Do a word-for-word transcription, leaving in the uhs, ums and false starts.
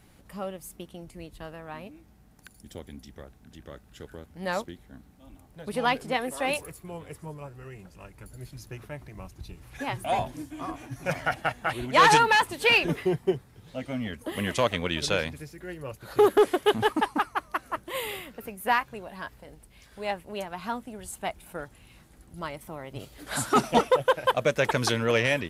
code of speaking to each other, right? Mm-hmm. You're talking Deepak, Deepak Chopra no. speak? Or? Oh, no. No, Would you like to demonstrate? It's, it's more it's more like Marines, like uh, permission to speak frankly, Master Chief. Yes. Oh. oh. Yahoo, Master Chief! Like when you're when you're talking, what do you say? To disagree, Master Chief. That's exactly what happened. We have we have a healthy respect for my authority. I bet that comes in really handy.